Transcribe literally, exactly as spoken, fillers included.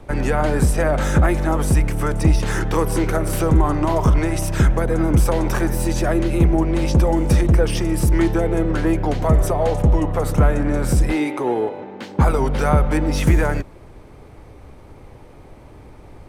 Ein Jahr ist her, ein knappes Sieg für dich, trotzdem kannst du immer noch nichts. Bei deinem Sound tritt sich ein Emo nicht und Hitler schießt mit einem Lego-Panzer auf Bulpas kleines Ego. Hallo, da bin ich wieder.